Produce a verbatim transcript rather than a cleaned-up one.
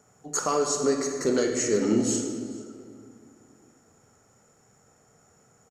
Cosmic connections